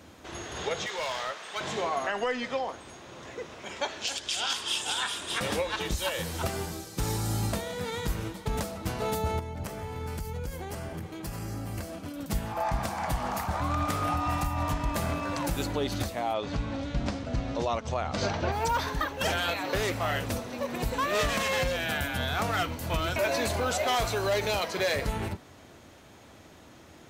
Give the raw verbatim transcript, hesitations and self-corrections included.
What you are. What you are. And where you going? And what would you say? This place just has a lot of class. Yeah, big part. Yeah, we're having fun. That's his first concert right now today.